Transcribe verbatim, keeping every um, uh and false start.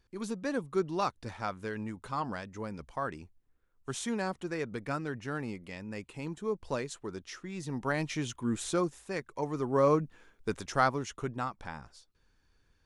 It was a bit of good luck to have their new comrade join the party, for soon after they had begun their journey again, they came to a place where the trees and branches grew so thick over the road that the travelers could not pass.